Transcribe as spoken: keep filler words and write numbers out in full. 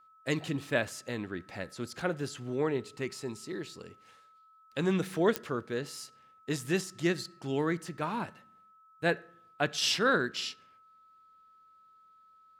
and confess and repent. So it's kind of this warning to take sin seriously. And then the fourth purpose is this gives glory to God. That a church